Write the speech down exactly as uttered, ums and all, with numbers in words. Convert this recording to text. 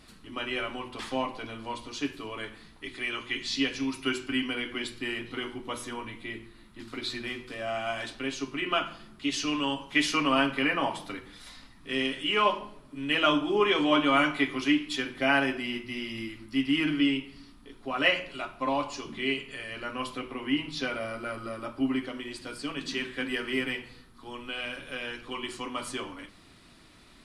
in maniera molto forte nel vostro settore, e credo che sia giusto esprimere queste preoccupazioni che il Presidente ha espresso prima, che sono, che sono anche le nostre. Eh, io nell'augurio voglio anche così cercare di, di, di dirvi qual è l'approccio che eh, la nostra provincia, la, la, la pubblica amministrazione cerca di avere con, eh, con l'informazione.